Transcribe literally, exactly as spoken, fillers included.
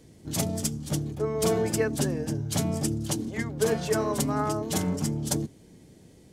And when we get there, you bet your mouth